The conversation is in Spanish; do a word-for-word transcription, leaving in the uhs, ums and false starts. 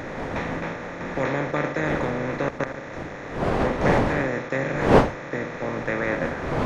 forman parte del conjunto de red de Terra de Pontevedra.